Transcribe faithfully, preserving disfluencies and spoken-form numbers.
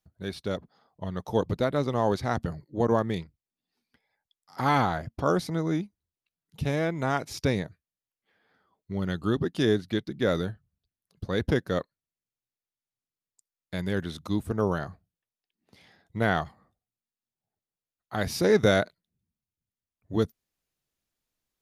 they step on the court. But that doesn't always happen. What do I mean? I personally cannot stand when a group of kids get together, play pickup, and they're just goofing around. Now, I say that with